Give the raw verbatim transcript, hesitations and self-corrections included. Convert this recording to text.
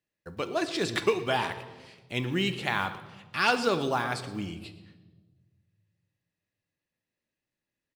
But let's just go back and recap. As of last week,